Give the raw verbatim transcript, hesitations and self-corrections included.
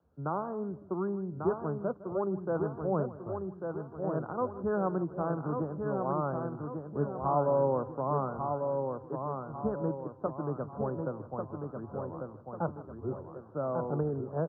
nine three difference. That's twenty-seven points. twenty-seven points. And I don't care how many times we're getting to the line with Paulo or Franz. Paulo or Franz. You can't make it's tough to make up twenty-seven points to make up twenty-seven points. So I mean,